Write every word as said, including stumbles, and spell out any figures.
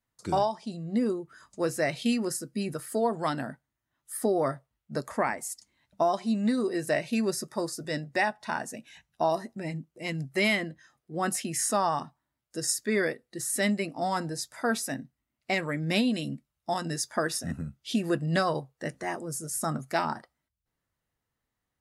Good. All he knew was that he was to be the forerunner for the Christ. All he knew is that he was supposed to have been baptizing. All and, and then once he saw the Spirit descending on this person and remaining on this person, mm-hmm. he would know that that was the Son of God.